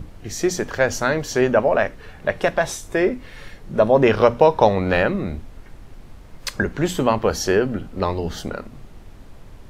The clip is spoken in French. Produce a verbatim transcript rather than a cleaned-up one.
Ici, c'est très simple, c'est d'avoir la, la capacité d'avoir des repas qu'on aime le plus souvent possible dans nos semaines.